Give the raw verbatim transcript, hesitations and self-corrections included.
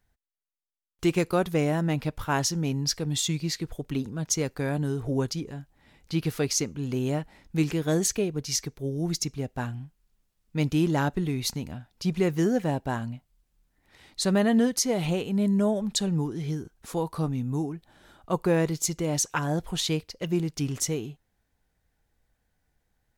Det kan godt være, at man kan presse mennesker med psykiske problemer til at gøre noget hurtigere. De kan for eksempel lære, hvilke redskaber de skal bruge, hvis de bliver bange. Men det er lappeløsninger. De bliver ved at være bange. Så man er nødt til at have en enorm tålmodighed for at komme i mål og gøre det til deres eget projekt at ville deltage.